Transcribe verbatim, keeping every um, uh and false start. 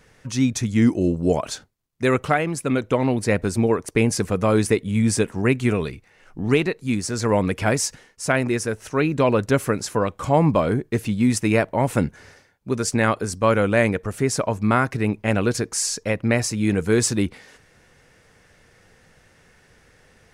G to you or what? There are claims the McDonald's app is more expensive for those that use it regularly. Reddit users are on the case, saying there's a three dollars difference for a combo if you use the app often. With us now is Bodo Lang, a Professor of Marketing Analytics at Massey University.